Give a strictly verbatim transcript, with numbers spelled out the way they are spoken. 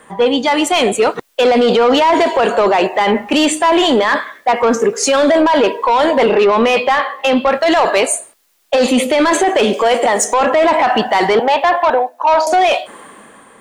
de Villavicencio, el anillo vial de Puerto Gaitán Cristalina, la construcción del malecón del río Meta en Puerto López, el sistema estratégico de transporte de la capital del Meta por un costo de